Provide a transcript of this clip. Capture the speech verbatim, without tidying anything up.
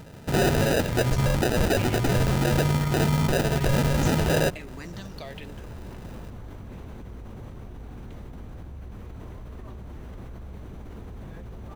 A Wyndham Garden.